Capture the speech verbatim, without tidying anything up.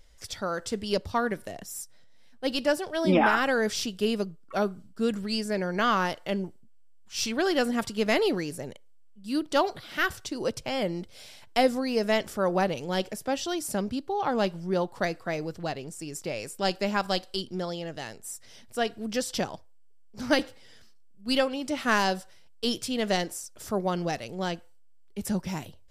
her to be a part of this. Like, it doesn't really yeah. matter if she gave a, a good reason or not, and she really doesn't have to give any reason. You don't have to attend every event for a wedding. Like, especially some people are like real cray cray with weddings these days. Like, they have like eight million events. It's like, well, just chill. Like, we don't need to have eighteen events for one wedding. Like, it's okay.